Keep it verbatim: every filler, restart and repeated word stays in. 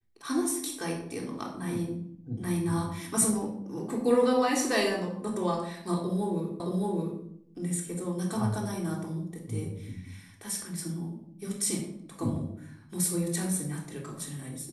話す機会っていうのがなうん。い、うん。ないな。まあ、その、心構え次第なの、だとは、まあ、思う、思うんですけど、なかなかはい。ないなと思ってうん。て、うん。確かにその、幼稚園とかも、うん。もうそういうチャンスになってるかもしれないです